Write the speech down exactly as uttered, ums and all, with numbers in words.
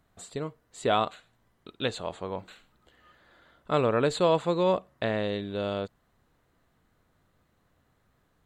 si ha l'esofago. Allora, l'esofago è il